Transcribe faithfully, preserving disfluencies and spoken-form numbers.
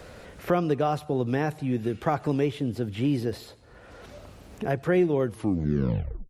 from the Gospel of Matthew, the proclamations of Jesus. I pray, Lord, for